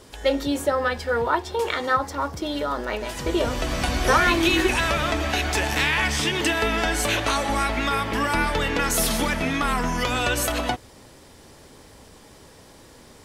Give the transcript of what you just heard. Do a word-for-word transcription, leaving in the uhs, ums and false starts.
Thank you so much for watching, and I'll talk to you on my next video. Bye!